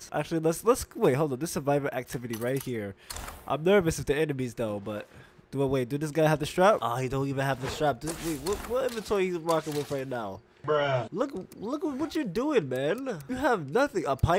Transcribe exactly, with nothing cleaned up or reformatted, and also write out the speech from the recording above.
Actually, let's let's wait. Hold on. This survivor activity right here. I'm nervous with the enemies though, but do I wait? Do this guy have the strap? Oh, he don't even have the strap. This, wait, what, what inventory he's rocking with right now? Bruh. Look, look what you're doing, man. You have nothing. A pipe.